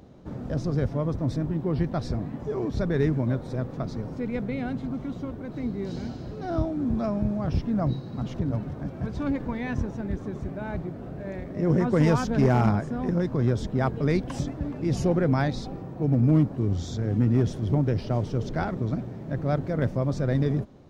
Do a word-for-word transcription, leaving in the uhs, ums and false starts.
Essas reformas estão sempre em cogitação. Eu saberei o momento certo de fazer. Seria bem antes do que o senhor pretendia, né? Não, não, acho que não, acho que não. Mas o senhor reconhece essa necessidade? É, eu, reconheço que há, eu reconheço que há pleitos e, sobremais, como muitos eh, ministros vão deixar os seus cargos, né? É claro que a reforma será inevitável.